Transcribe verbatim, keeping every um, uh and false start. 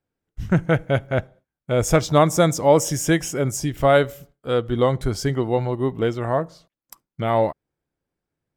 uh, such nonsense. All C six and C five uh, belong to a single wormhole group, Laserhawks. Now,